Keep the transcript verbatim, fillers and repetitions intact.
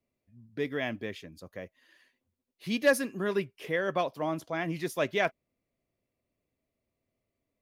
bigger ambitions. Okay. He doesn't really care about Thrawn's plan. He's just like, yeah,